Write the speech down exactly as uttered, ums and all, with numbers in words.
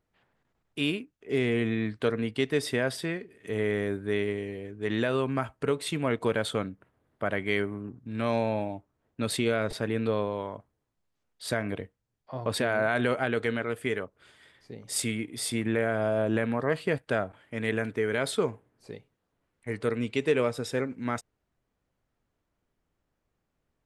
Y el torniquete se hace eh, de- del lado más próximo al corazón, para que no, no siga saliendo sangre. O Ok, sea, a lo, a lo que me refiero. sí, Si, si la, la hemorragia está en el antebrazo, sí. el torniquete lo vas a hacer más